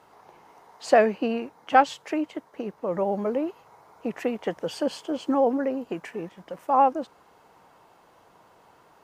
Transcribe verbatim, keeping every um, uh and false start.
So he just treated people normally. He treated the sisters normally. He treated the fathers